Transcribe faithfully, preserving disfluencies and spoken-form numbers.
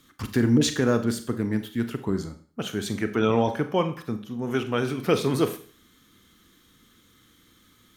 por ter mascarado esse pagamento de outra coisa. Mas foi assim que apanharam o Al Capone, portanto, uma vez mais, o que nós estamos a